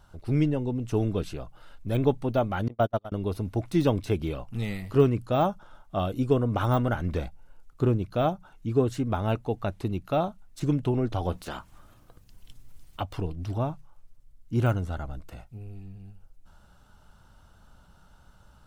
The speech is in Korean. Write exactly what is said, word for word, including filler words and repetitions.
국민연금은 좋은 것이요. 낸 것보다 많이 받아가는 것은 복지정책이요. 네. 그러니까 어, 이거는 망하면 안 돼. 그러니까 이것이 망할 것 같으니까 지금 돈을 더 걷자. 앞으로 누가? 일하는 사람한테. 음.